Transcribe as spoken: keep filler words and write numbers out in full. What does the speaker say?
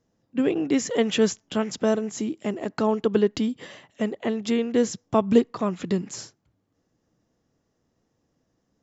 Doing this ensures transparency and accountability and engenders public confidence.